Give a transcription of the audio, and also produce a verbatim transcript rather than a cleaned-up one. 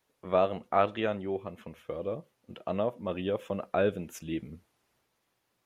Waren Adrian Johann von Voerder und Anna Maria von Alvensleben.